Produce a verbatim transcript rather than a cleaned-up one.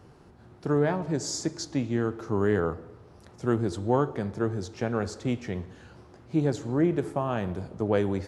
Throughout his sixty-year career, through his work and through his generous teaching, he has redefined the way we